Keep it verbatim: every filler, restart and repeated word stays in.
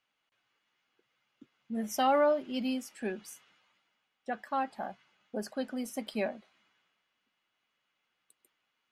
With Zahro-Idi's troops, Jakarta was quickly secured.